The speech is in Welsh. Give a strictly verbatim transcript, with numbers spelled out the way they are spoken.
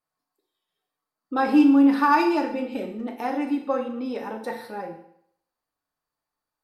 Mae hi'n mwynhau erbyn hyn er iddi boeni ar y dechrau.